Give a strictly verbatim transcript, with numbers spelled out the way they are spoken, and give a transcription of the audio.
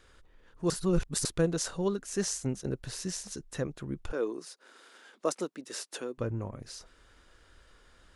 Whosoever spent his whole existence in a persistent attempt to repose must not be disturbed by noise.